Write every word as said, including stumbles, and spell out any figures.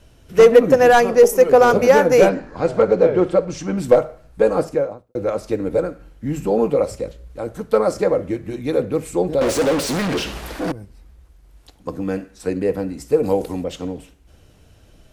Devletten herhangi bir destek alan bir yer değil. Ben hasbelkader evet. dört yüz altmış şubemiz var. Ben asker, askerim efendim. yüzde onudur asker. Yani kırk tane asker var. Gelen dört yüz on tanesi benim sivildir. Evet. Bakın ben Sayın Beyefendi isterim hava kurum başkanı olsun.